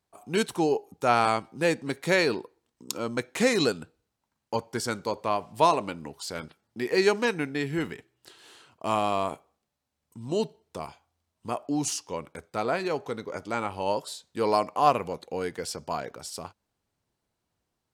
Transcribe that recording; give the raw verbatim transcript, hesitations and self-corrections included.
nyt kun tämä Nate McHale, äh, McHalen otti sen tota, valmennuksen, niin ei ole mennyt niin hyvin. Uh, mutta mä uskon, että tällainen joukko niin kuin Atlanta Hawks, jolla on arvot oikeassa paikassa,